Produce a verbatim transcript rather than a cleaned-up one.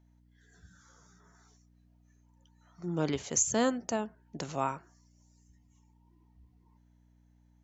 малефисента два.